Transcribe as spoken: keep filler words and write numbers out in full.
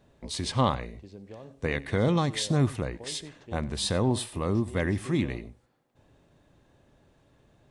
is high. They occur like snowflakes, and the cells flow very freely.